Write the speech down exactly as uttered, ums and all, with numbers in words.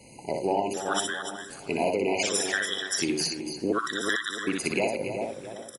of law enforcement and other national agencies work together